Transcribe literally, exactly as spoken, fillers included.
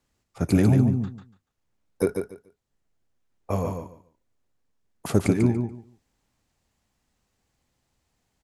فتلاقيهم اه فتلاقيهم